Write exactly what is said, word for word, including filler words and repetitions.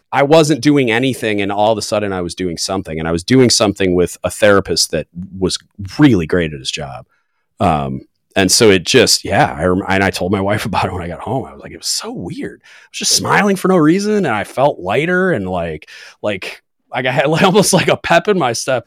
I wasn't doing anything, and all of a sudden I was doing something, and I was doing something with a therapist that was really great at his job. Um, and so it just, yeah, I rem- and I told my wife about it when I got home. I was like, it was so weird. I was just smiling for no reason. And I felt lighter and like, like, like I had almost like a pep in my step.